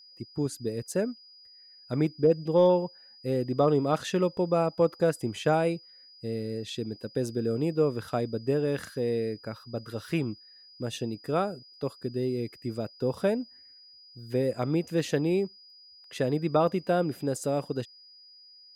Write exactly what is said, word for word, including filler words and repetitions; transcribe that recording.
טיפוס בעצם. עמית בית דרור, דיברנו עם אח שלו פה בפודקאסט, עם שי, שמטפס בלאונידו וחי בדרך, כך בדרכים, מה שנקרא, תוך כדי כתיבת תוכן. ועמית ושני, כשאני דיברתי איתם לפני עשרה חודשים,